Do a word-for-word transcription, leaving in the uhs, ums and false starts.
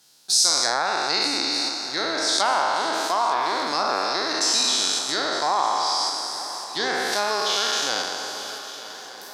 some guy, maybe. You're a spouse, you're a father, you're a mother, you're a teacher, you're a boss, you're a fellow church member.